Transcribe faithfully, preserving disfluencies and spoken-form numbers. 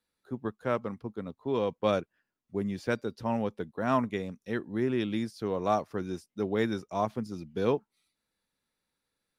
Cooper Kupp and Puka Nacua, but when you set the tone with the ground game, it really leads to a lot for this, the way this offense is built.